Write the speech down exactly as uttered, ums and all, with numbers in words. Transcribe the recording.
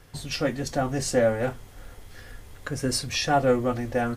Concentrate just down this area because there's some shadow running down